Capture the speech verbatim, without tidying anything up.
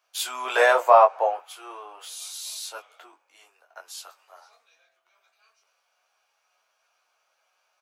zu le va pong chu satu in an sak na